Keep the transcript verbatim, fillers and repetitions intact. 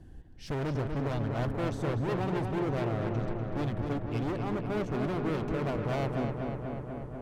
shortage of people on the golf course. So if you're one of those people that are just being a complete idiot on the course where you don't really care about golf and